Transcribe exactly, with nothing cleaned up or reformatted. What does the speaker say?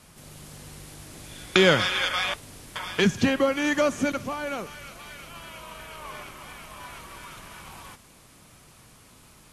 Here. It's Keyboard Eagles in the final.